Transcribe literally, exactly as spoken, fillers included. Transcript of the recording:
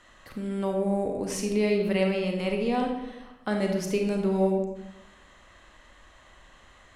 много усилия и време и енергия, а не достигна до